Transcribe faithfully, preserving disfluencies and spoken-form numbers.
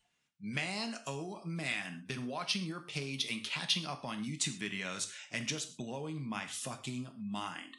Man, oh man, been watching your page and catching up on YouTube videos and just blowing my fucking mind.